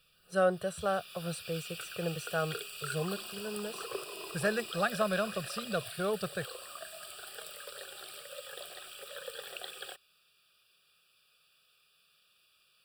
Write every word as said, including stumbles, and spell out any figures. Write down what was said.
Zou een Tesla of een SpaceX kunnen bestaan zonder Elon Musk? We zijn langzamerhand aan het zien dat grote tech...